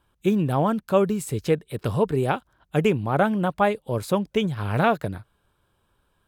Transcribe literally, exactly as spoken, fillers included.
ᱤᱧ ᱱᱟᱣᱟᱱ ᱠᱟᱹᱣᱰᱤ ᱥᱮᱪᱮᱫ ᱮᱛᱚᱦᱚᱵ ᱨᱮᱭᱟᱜ ᱟᱹᱰᱤ ᱢᱟᱨᱟᱝ ᱱᱟᱯᱟᱭ ᱚᱨᱥᱚᱝ ᱛᱮᱧ ᱦᱟᱦᱟᱲᱟ ᱟᱠᱟᱱᱟ ᱾